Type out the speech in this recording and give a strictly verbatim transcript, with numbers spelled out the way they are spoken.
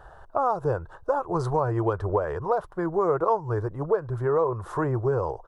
Ah, then, that was why you went away, and left me word only that you went of your own free will.